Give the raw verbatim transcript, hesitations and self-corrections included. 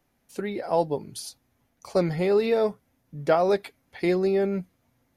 Three albums: Clymhalio, Dalich Palion.